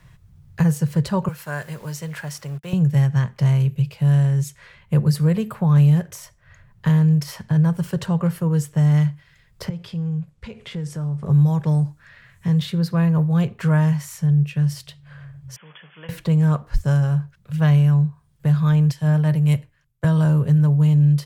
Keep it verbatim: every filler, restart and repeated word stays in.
As a photographer, it was interesting being there that day because it was really quiet and another photographer was there taking pictures of a model, and she was wearing a white dress and just sort of lifting up the veil behind her, letting it billow in the wind.